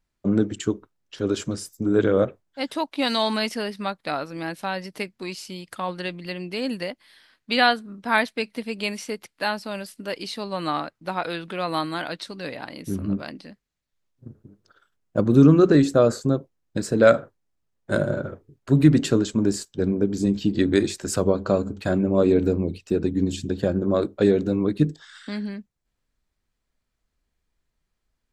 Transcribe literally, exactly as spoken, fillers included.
Aslında birçok çalışma stilleri var. E, çok yön olmaya çalışmak lazım. Yani sadece tek bu işi kaldırabilirim değil de biraz perspektifi genişlettikten sonrasında iş olana daha özgür alanlar açılıyor yani Hı insana hı. bence. Ya bu durumda da işte aslında mesela e, bu gibi çalışma disiplinlerinde bizimki gibi işte sabah kalkıp kendime ayırdığım vakit ya da gün içinde kendime ayırdığım vakit Hı hı.